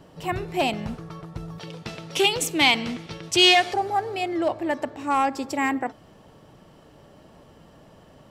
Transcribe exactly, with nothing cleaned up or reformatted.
campaign Kingsman ជាក្រុមហ៊ុនមានលក់ផលិតផលជាច្រើន